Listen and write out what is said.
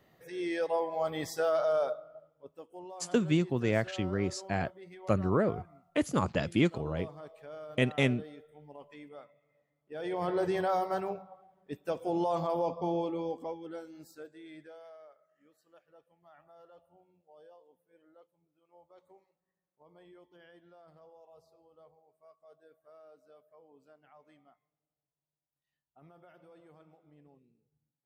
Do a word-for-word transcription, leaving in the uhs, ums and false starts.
It's the vehicle they actually race at Thunder Road. It's not that vehicle, right? And and